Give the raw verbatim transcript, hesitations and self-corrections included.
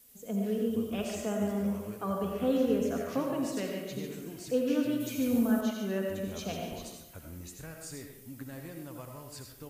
and really examine our behaviors, our coping strategies, it will be too much work to change.